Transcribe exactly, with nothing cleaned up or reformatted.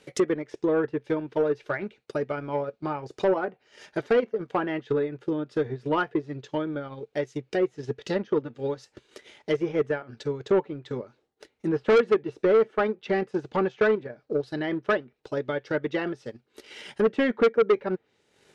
Detective and explorative film follows Frank, played by Miles Pollard, a faith and financial influencer whose life is in turmoil as he faces a potential divorce as he heads out onto a talking tour. In the throes of despair, Frank chances upon a stranger, also named Frank, played by Trevor Jamison, and the two quickly become